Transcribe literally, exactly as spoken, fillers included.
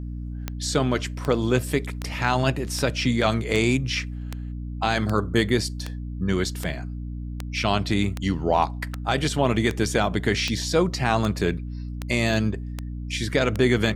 so much prolific talent at such a young age. I'm her biggest, newest fan. Shanti, you rock. I just wanted to get this out because she's so talented and she's got a big event